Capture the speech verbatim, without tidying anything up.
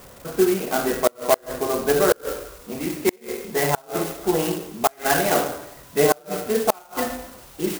and the particle of the verb. In this case, the house is cleaned by Daniel. The house is the subject, is